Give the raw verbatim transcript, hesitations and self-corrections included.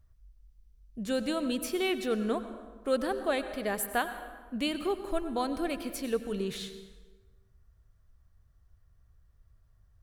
যদিও মিছিলের জন্য প্রধান কয়েকটি রাস্তা দীর্ঘক্ষণ বন্ধ রেখেছিল পুলিশ।